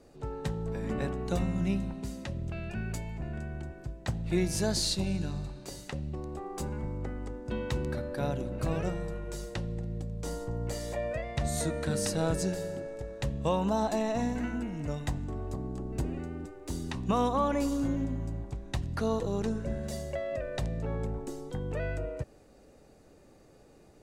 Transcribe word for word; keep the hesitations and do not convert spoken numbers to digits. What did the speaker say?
그랬더니日差しのかかる頃すかさずお前のモーニングコール